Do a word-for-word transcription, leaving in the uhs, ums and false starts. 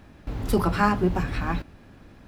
สุขภาพหรือเปล่าคะ